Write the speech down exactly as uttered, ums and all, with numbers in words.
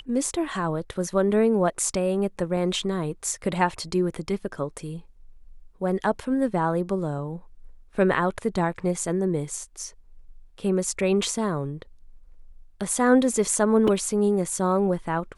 Mister Howitt was wondering what staying at the ranch nights could have to do with the difficulty, when up from the valley below, from out the darkness and the mists, came a strange sound, a sound as if someone were singing a song without